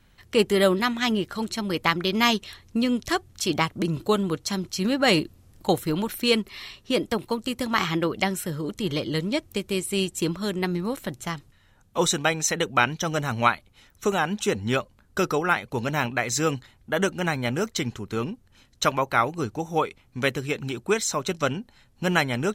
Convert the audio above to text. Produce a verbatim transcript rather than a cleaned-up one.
kể từ đầu năm hai nghìn không trăm mười tám đến nay, nhưng thấp chỉ đạt bình quân một trăm chín mươi bảy cổ phiếu một phiên. Hiện Tổng Công ty Thương mại Hà Nội đang sở hữu tỷ lệ lớn nhất tê tê giê chiếm hơn năm mươi mốt phần trăm. Ocean Bank sẽ được bán cho ngân hàng ngoại. Phương án chuyển nhượng, cơ cấu lại của ngân hàng đại dương đã được Ngân hàng Nhà nước trình Thủ tướng. Trong báo cáo gửi Quốc hội về thực hiện nghị quyết sau chất vấn, Ngân hàng Nhà nước